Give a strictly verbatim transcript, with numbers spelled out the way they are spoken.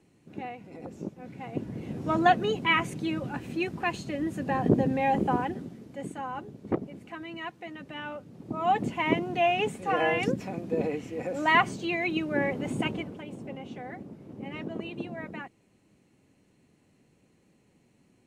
Okay. Yes. Okay. Well, let me ask you a few questions about the Marathon des Sables. It's coming up in about, oh, ten days time. Yes, ten days, yes. Last year you were the second place finisher, and I believe you were about